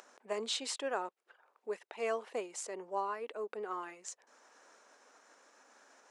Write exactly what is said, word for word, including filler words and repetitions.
Then she stood up, with pale face and wide-open eyes.